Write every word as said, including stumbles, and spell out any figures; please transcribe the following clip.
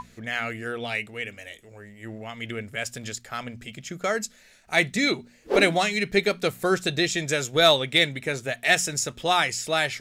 Now you're like, wait a minute, you want me to invest in just common Pikachu cards? I do, but I want you to pick up the first editions as well, again, because the Essence Supply slash